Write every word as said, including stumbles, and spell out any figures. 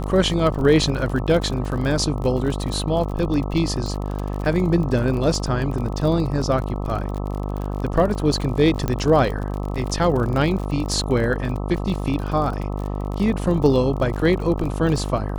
crushing operation of reduction from massive boulders to small pebbly pieces having been done in less time than the telling has occupied. The product was conveyed to the dryer, a tower nine feet square and fifty feet high, heated from below by great open furnace fires.